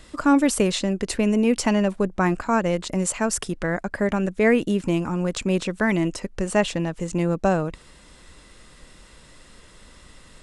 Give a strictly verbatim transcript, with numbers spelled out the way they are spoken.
A conversation between the new tenant of Woodbine Cottage and his housekeeper occurred on the very evening on which Major Vernon took possession of his new abode.